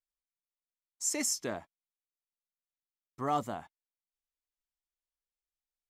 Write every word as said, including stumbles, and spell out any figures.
sister, brother.